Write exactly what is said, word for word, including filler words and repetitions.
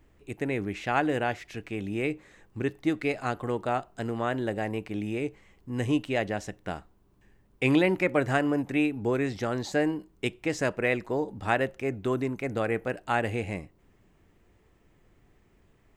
इतने विशाल राष्ट्र के लिए मृत्यु के आंकड़ों का अनुमान लगाने के लिए नहीं किया जा सकता। इंग्लैंड के प्रधानमंत्री बोरिस जॉनसन इक्कीस अप्रैल को भारत के दो दिन के दौरे पर आ रहे हैं।